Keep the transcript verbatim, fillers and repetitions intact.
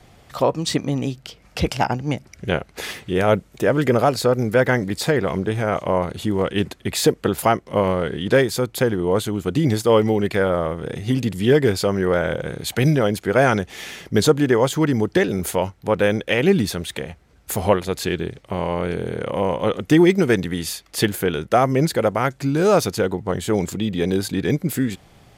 kroppen simpelthen ikke kan klare det mere. Ja. ja, det er vel generelt sådan, hver gang vi taler om det her og hiver et eksempel frem, og i dag så taler vi jo også ud fra din historie, Monica, og hele dit virke, som jo er spændende og inspirerende, men så bliver det jo også hurtigt modellen for, hvordan alle ligesom skal forholde sig til det, og, og, og det er jo ikke nødvendigvis tilfældet. Der er mennesker, der bare glæder sig til at gå på pension, fordi de er nedslidt, enten fysisk